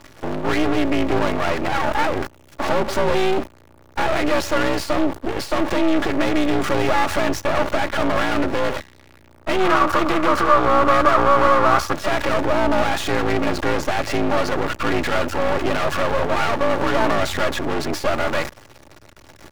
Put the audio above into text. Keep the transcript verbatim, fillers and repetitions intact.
really be doing right now. I, hopefully, I guess there is some something you could maybe do for the offense to help that come around a bit. And, you know, if they did go through a lull there, that lull would have lost the Tech and Oklahoma last year. Even as good as that team was, it was pretty dreadful, you know, for a little while. But we're going on a stretch of losing seven, I think.